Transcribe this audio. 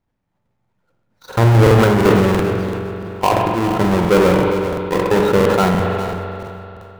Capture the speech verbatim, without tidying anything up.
Some Roman generals, possibly from Abdullah, were also hanged.